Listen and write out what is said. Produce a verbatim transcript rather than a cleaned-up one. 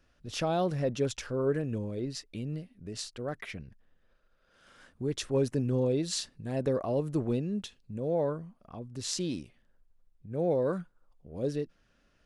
The child had just heard a noise in this direction, which was the noise neither of the wind nor of the sea, nor was it